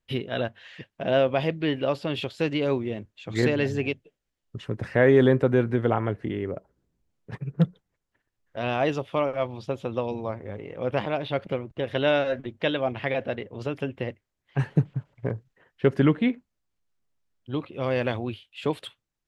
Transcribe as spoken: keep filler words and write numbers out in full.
انا انا بحب اصلا الشخصيه دي قوي، يعني شخصيه جدا لذيذه يعني. جدا. مش متخيل انت دير ديفل عمل فيه ايه بقى. انا عايز اتفرج على المسلسل ده والله، يعني ما تحرقش اكتر من كده، خلينا نتكلم عن حاجه تانية، مسلسل تاني. شفت لوكي؟ لوكي، اه يا لهوي شفته.